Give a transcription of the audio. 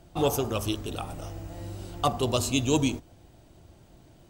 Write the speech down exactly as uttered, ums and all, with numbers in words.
वफ़िल रफ़ीक़िल आला। अब तो बस ये जो भी